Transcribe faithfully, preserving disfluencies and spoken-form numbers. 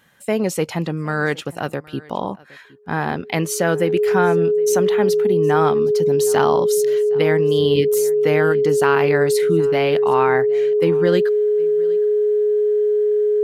thing is they tend to merge with other people. Um, and so they become sometimes pretty numb to themselves, their needs, their desires, who they are. They really